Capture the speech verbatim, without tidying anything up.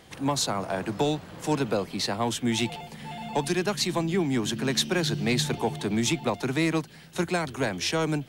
Massaal uit de bol voor de Belgische housemuziek. Op de redactie van New Musical Express, het meest verkochte muziekblad ter wereld, verklaart Graham Sherman